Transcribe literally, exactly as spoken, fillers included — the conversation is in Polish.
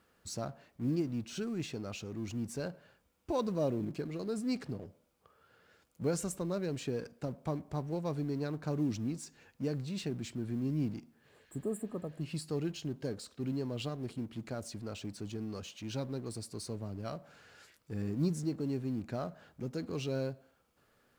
nie liczyły się nasze różnice pod warunkiem, że one znikną. Bo ja zastanawiam się, ta pa Pawłowa wymienianka różnic, jak dzisiaj byśmy wymienili. Czy to jest tylko taki historyczny tekst, który nie ma żadnych implikacji w naszej codzienności, żadnego zastosowania, nic z niego nie wynika, dlatego że